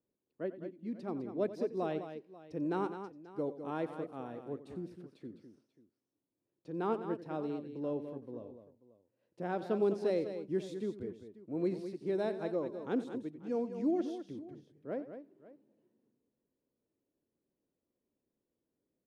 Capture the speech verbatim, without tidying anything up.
Right? You, you tell me, what's it like to not go eye for eye or tooth for tooth? To not retaliate blow for blow? To have someone say, you're stupid. When we hear that, I go, I'm stupid. You know, you're stupid, right?